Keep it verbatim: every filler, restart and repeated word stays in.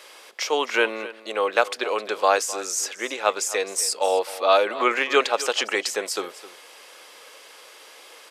children, you know, left to their own devices, really have a sense of, uh, well, really don't have such a great sense of